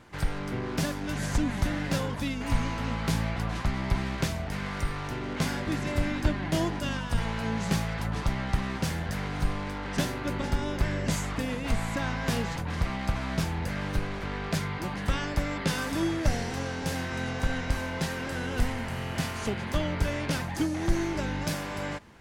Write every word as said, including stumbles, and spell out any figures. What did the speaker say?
Son nom